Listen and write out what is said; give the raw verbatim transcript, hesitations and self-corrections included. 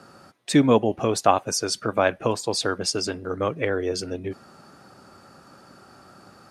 Two mobile post offices provide postal services in remote areas in the New